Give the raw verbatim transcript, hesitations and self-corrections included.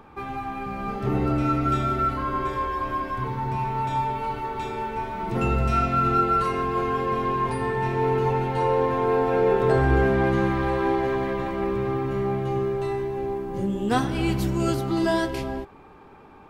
night was black